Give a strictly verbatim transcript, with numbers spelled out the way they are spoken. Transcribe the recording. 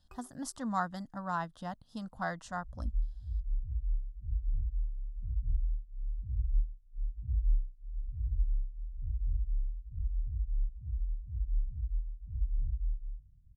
"Hasn't Mister Marvin arrived yet?" he inquired sharply.